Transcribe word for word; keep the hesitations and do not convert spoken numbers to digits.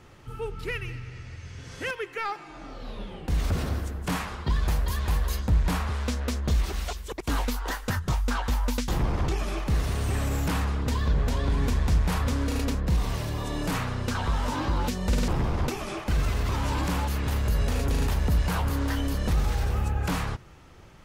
Kenny, here we go.